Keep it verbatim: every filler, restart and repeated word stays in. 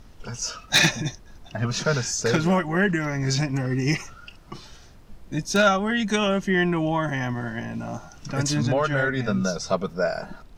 That's... I was trying to say... Because what we're doing isn't nerdy. It's, uh, where you go if you're into Warhammer and, uh, Dungeons and Dragons. It's more nerdy than this, how about that?